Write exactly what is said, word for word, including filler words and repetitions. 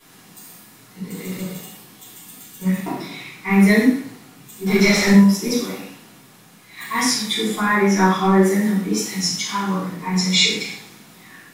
And then the gesture moves this way. As you two fighters are horizontal distance traveled and shoot.